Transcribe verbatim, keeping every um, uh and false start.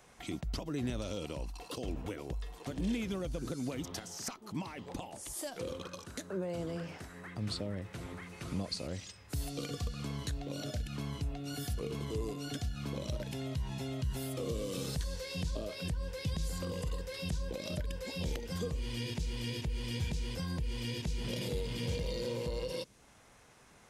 you've probably never heard of, called Will. But neither of them can wait to suck my pop. So, really? I'm sorry. I'm not sorry.